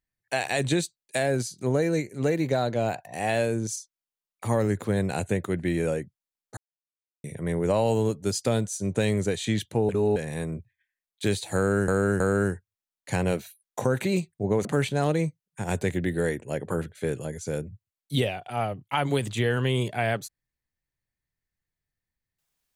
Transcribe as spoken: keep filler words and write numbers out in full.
I just as Lady Lady Gaga as Harley Quinn, I think would be like. I mean, with all the stunts and things that she's pulled, and just her her her kind of quirky, we'll go with personality. I think it'd be great, like a perfect fit. Like I said. Yeah, uh, I'm with Jeremy. I absolutely.